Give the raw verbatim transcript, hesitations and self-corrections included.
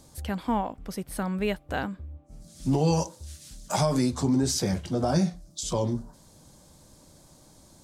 kan ha på sitt samvete. Nu har vi kommunicerat med dig som